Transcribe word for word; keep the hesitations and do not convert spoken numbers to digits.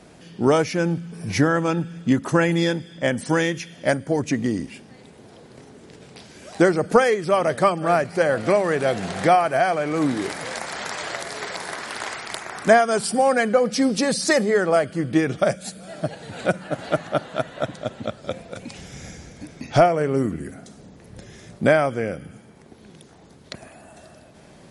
Russian, German, Ukrainian, and French, and Portuguese. There's a praise ought to come right there. Glory to God. Hallelujah. Now this morning, don't you just sit here like you did last night. Hallelujah. Now then.